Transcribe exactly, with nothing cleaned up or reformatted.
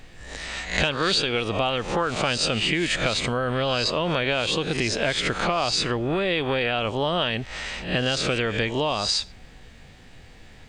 Conversely, we go to the bottom of the report and find some huge customer and realize, oh my gosh, look at these extra costs that are way, way out of line, and that's why they're a big loss.